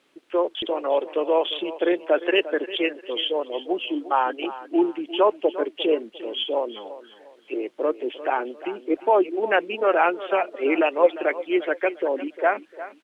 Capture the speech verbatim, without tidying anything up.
sono ortodossi, trentatré per cento sono musulmani, un diciotto per cento sono eh, protestanti e poi una minoranza è la nostra Chiesa Cattolica